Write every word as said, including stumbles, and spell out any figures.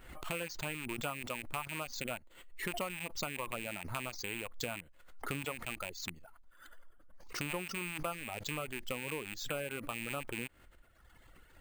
팔레스타인 무장정파 하마스 간 휴전 협상과 관련한 하마스의 역제안을 긍정평가했습니다. 중동 순방 마지막 일정으로 이스라엘을 방문한 블링